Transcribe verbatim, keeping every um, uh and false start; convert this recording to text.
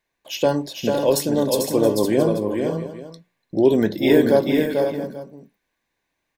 Stand, mit Ausländern zu kollaborieren, wurde mit Ehegatten